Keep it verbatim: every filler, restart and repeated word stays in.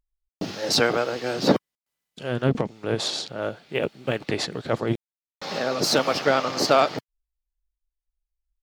Yeah, sorry about that, guys. Uh, no problem, Lewis. Uh, yeah, made a decent recovery. Yeah, I lost so much ground on the start.